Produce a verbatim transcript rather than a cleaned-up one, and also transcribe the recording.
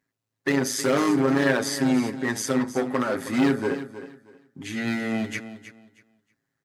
pensando, né, assim, pensando um pouco na vida, de, de